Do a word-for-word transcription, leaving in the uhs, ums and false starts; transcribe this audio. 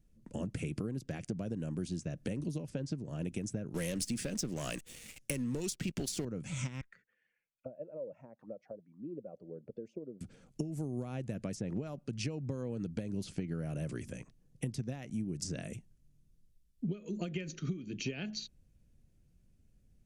on paper, and it's backed up by the numbers, is that Bengals offensive line against that Rams defensive line. And most people sort of hack, uh, and I don't know, hack, I'm not trying to be mean about the word, but they're sort of override that by saying, well, but Joe Burrow and the Bengals figure out everything. And to that, you would say? Well, against who? The Jets?